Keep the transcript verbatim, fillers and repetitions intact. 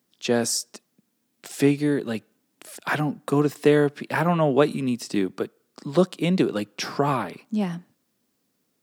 just figure, like, I don't go to therapy. I don't know what you need to do, but look into it. Like, try. Yeah.